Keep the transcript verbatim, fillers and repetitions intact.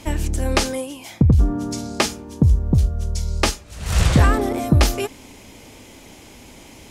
after me.